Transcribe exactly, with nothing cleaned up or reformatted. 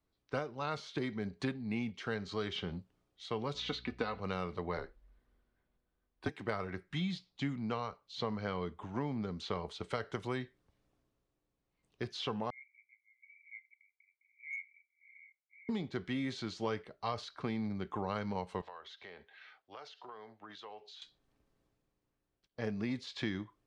That last statement didn't need translation, so let's just get that one out of the way. Think about it. If bees do not somehow groom themselves effectively, it's surmised. Grooming to bees is like us cleaning the grime off of our skin. Less groom results and leads to